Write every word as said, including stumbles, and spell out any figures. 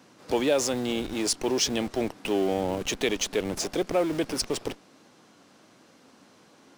Пов'язані із порушенням пункту чотири чотирнадцять три прав любительського спорту